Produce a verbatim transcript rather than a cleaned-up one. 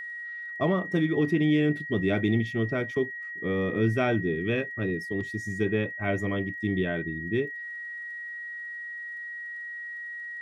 Ama tabii bir otelin yerini tutmadı ya. Benim için otel çok e, özeldi ve hani sonuçta sizde de her zaman gittiğim bir yer değildi.